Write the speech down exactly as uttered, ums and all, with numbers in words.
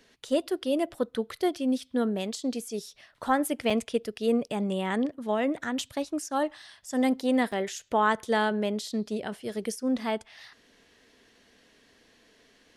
Ketogene Produkte, die nicht nur Menschen, die sich konsequent ketogen ernähren wollen, ansprechen soll, sondern generell Sportler, Menschen, die auf ihre Gesundheit